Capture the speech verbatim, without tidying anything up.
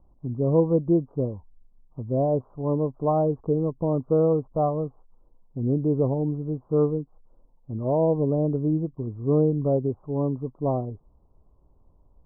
When Jehovah did so, a vast swarm of flies came upon Pharaoh's palace and into the homes of his servants, and all the land of Egypt was ruined by the swarms of flies.